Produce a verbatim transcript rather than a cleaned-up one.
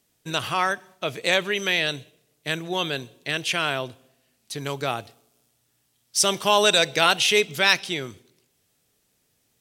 in the heart of every man and woman and child to know God. Some call it a God-shaped vacuum.